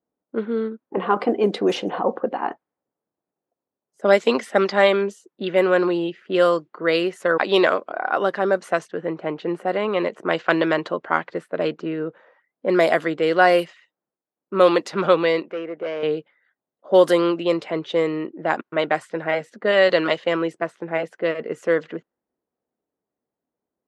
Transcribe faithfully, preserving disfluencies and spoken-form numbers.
Mm-hmm. And how can intuition help with that? So I think sometimes even when we feel grace or, you know, like I'm obsessed with intention setting, and it's my fundamental practice that I do in my everyday life, moment to moment, day to day, holding the intention that my best and highest good and my family's best and highest good is served with